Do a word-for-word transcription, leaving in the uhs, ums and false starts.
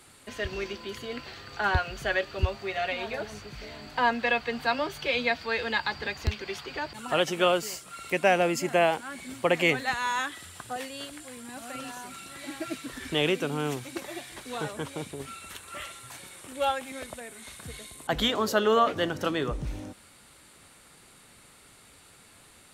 Es ser muy difícil um, saber cómo cuidar a ellos, um, pero pensamos que ella fue una atracción turística. Hola chicos, ¿qué tal la visita por aquí? Hola. Hola. Negrito, nos vemos. Wow. Wow, dijo el perro. Aquí un saludo de nuestro amigo.